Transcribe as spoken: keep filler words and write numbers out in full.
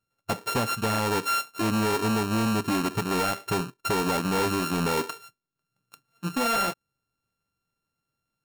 a plush doll that's in your in the room with you that could react to, to like noises you make. Yeah.